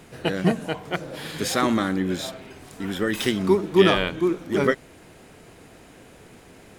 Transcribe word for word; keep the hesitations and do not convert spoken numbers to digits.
Yeah. The sound man, he was he was very keen. Good, good, yeah. good. Yeah, very